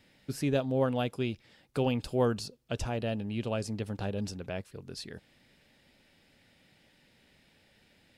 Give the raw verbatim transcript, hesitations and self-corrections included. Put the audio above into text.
We'll see that more and likely going towards a tight end and utilizing different tight ends in the backfield this year.